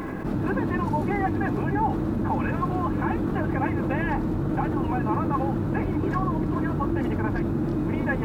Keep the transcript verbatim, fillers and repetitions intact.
全てのご契約で無料。これはもう最高でしかないですね。ラジオの前のあなたもぜひ無料のお見込みを取ってみてください。フリーダイヤル